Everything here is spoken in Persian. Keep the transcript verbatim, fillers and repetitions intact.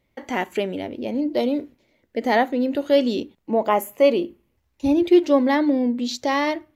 تفره میروی، یعنی داریم به طرف میگیم تو خیلی مقصری. یعنی توی جمله‌مون بیشتر